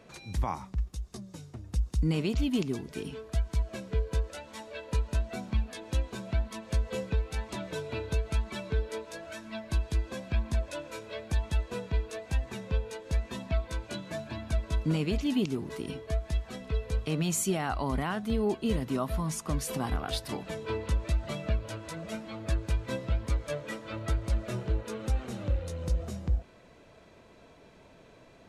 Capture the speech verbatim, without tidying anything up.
Dva. Nevidljivi ljudi. Nevidljivi ljudi. Emisija o radiju i radiofonskom stvaralaštvu.